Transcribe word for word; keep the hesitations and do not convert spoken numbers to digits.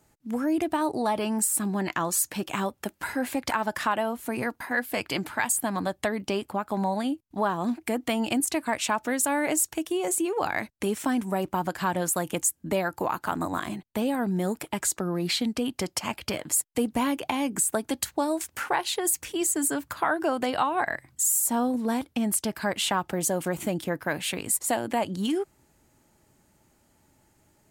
Worried about letting someone else pick out the perfect avocado for your perfect impress them on the third date guacamole? Well, good thing Instacart shoppers are as picky as you are. They find ripe avocados like it's their guac on the line. They are milk expiration date detectives. They bag eggs like the twelve precious pieces of cargo they are. So let Instacart shoppers overthink your groceries so that you